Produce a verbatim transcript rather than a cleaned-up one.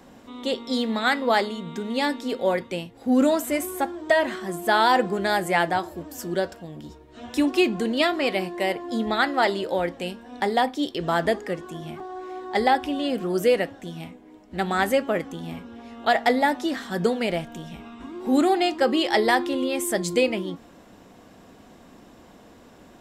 कि ईमान वाली दुनिया की औरतें हूरों से सत्तर हजार गुना ज्यादा खूबसूरत होंगी, क्योंकि दुनिया में रहकर ईमान वाली औरतें अल्लाह की इबादत करती हैं, अल्लाह के लिए रोजे रखती हैं, नमाजें पढ़ती हैं और अल्लाह की हदों में रहती हैं। हूरों ने कभी अल्लाह के लिए सजदे नहीं